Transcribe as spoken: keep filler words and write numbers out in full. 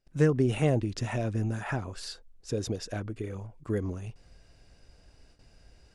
"They'll be handy to have in the house," says Miss Abigail grimly.